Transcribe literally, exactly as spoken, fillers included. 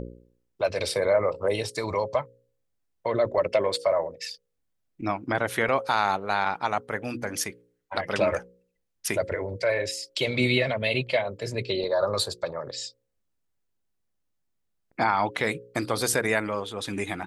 la tercera los reyes de Europa o la cuarta los faraones. No, me refiero a la, a la pregunta en sí. La Ah, pregunta. claro. La Sí. pregunta es, ¿quién vivía en América antes de que llegaran los españoles? Ah, ok. Entonces serían los, los indígenas.